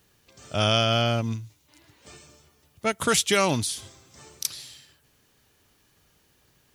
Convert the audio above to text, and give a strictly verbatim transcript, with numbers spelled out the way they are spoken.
Um, about Chris Jones.